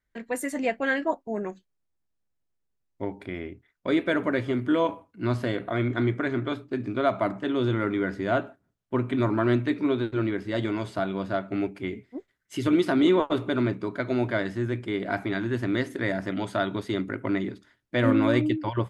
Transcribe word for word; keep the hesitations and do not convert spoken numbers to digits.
Después te salía con algo o no. Ok. Oye, pero por ejemplo, no sé, a mí, a mí, por ejemplo entiendo la parte de los de la universidad, porque normalmente con los de la universidad yo no salgo, o sea, como que Ujú. sí son mis amigos, pero me toca como que a veces de que a finales de semestre hacemos algo siempre con ellos, pero no de que Mm, todos los